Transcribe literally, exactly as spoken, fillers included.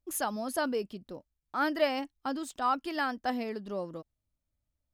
ನಂಗ್ ಸಮೋಸ ಬೇಕಿತ್ತು, ಆದ್ರೆ ಅದು ಸ್ಟಾಕಿಲ್ಲ ಅಂತ ಹೇಳುದ್ರು ಅವ್ರು.